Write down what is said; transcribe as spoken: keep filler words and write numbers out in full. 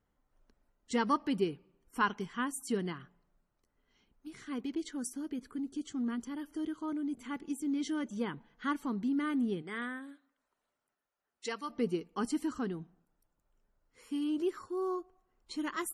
جواب بده، فرقی هست یا نه؟ میخوای به بچه ثابت کنی که چون من طرفدار قانون تبعیض نژادیم حرفم بی‌معنیه نه؟ جواب بده عاطفه خانم. خیلی خوب، چرا از